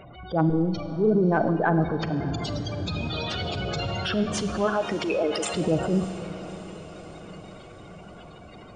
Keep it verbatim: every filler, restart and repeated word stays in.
Janine, Julina und Anna gekommen. Schon zuvor hatte die älteste der fünf